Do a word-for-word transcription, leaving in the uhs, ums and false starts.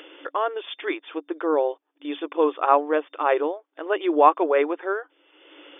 on the streets with the girl. Do you suppose I'll rest idle and let you walk away with her?